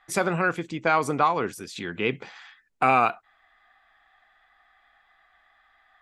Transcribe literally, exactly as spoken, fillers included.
seven hundred fifty thousand dollars this year, Gabe. Uh,